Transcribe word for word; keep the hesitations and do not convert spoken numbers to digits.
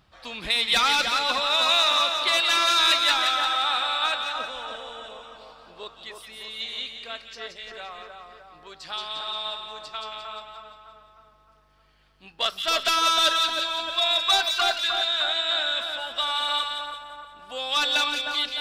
तुम्हें याद हो कि ना याद हो, वो किसी का चेहरा बुझा बुझा, बसदार वो बसद फुगा, वो अलम की